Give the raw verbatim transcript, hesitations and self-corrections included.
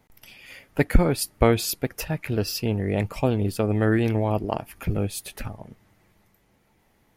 The coast boasts spectacular scenery and colonies of the marine wildlife close to town.